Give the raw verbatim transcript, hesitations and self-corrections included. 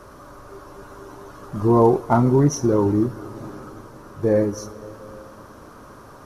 Grow angry slowly, Des.